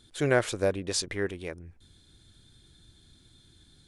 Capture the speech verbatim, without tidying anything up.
Soon after that, he disappeared again.